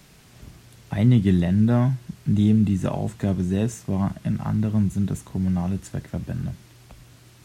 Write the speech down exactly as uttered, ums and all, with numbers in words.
Einige Länder nehmen diese Aufgabe selbst wahr, in anderen sind es kommunale Zweckverbände.